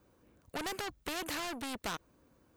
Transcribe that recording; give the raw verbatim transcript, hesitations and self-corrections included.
ᱚᱱᱟ ᱫᱚ ᱯᱮ ᱫᱷᱟᱣ ᱵᱤᱯᱼᱟ᱾